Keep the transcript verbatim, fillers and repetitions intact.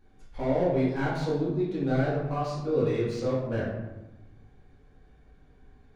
Paul, we absolutely deny the possibility of self-merit.